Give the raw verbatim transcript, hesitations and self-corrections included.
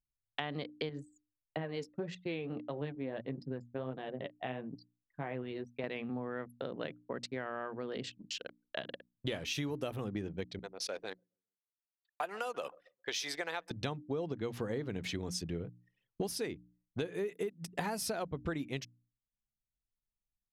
and is and is pushing Olivia into this villain edit, and Kylie is getting more of the like four T R R relationship edit. Yeah, she will definitely be the victim in this, I think. I don't know though, because she's gonna have to dump Will to go for Avon if she wants to do it. We'll see. The, it, it has set up a pretty interesting